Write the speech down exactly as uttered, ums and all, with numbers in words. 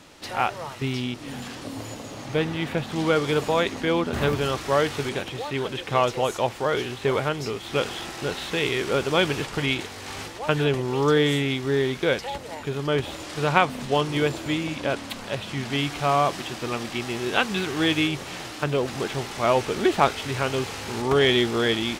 at the venue festival where we're going to buy it, build. Okay, we're going off-road, so we can actually see what this car is like off-road and see what it handles. So let's let's see. At the moment, it's pretty handling really really good because most because I have one U S V uh, S U V car, which is the Lamborghini, and that doesn't really handle much of well, but this actually handles really really